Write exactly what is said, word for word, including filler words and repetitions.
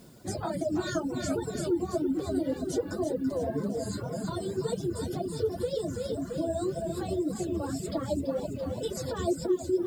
Are you ready to face your fears? World famous for skydiving. It's five